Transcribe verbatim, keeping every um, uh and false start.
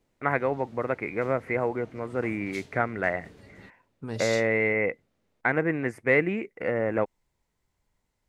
انا هجاوبك برضك اجابه فيها وجهه نظري كامله يعني. ماشي. آه انا بالنسبه لي، آه لو